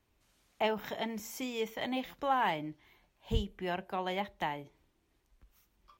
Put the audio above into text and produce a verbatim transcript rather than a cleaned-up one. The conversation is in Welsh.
Ewch yn syth yn eich blaen, heibio'r goleuadau.